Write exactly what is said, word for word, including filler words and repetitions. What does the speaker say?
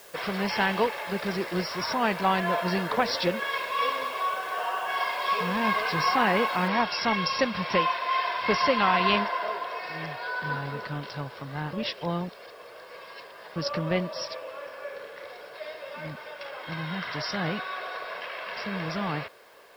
From this angle, because it was the sideline that was in question. I have to say, I have some sympathy for Sing Ai-ying. No, we can't tell from that. Wish Oil was convinced. And I have to say, so was I.